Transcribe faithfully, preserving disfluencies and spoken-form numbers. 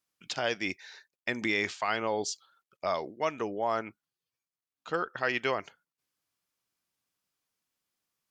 tied the N B A Finals uh, one to one. Kurt, how you doing?